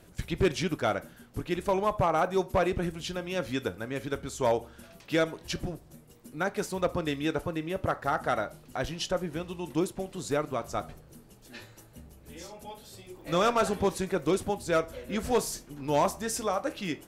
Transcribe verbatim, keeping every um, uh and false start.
Fiquei perdido, cara. Porque ele falou uma parada e eu parei pra refletir na minha vida, na minha vida pessoal. Que é, tipo, na questão da pandemia, da pandemia pra cá, cara, a gente tá vivendo no dois ponto zero do WhatsApp. Não é mais um ponto cinco, é dois ponto zero. E você, nós desse lado aqui,